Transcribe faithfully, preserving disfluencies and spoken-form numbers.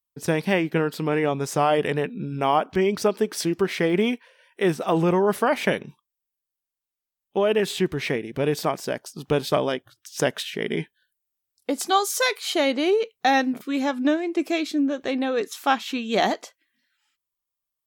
saying, hey, you can earn some money on the side, and it not being something super shady is a little refreshing. Well, it is super shady, but it's not sex, but it's not like sex shady. It's not sex shady, and we have no indication that they know it's fashy yet.